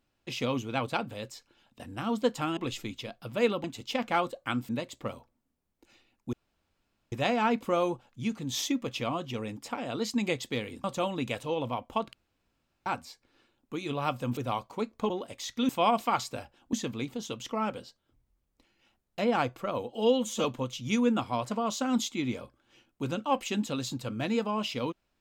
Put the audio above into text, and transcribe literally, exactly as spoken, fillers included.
shows without adverts, then now's the time to publish feature available to check out AnthenX Pro. With A I Pro, you can supercharge your entire listening experience. Not only get all of our podcast ads, but you'll have them with our quick pull exclusive far faster, exclusively for subscribers. A I Pro also puts you in the heart of our sound studio, with an option to listen to many of our shows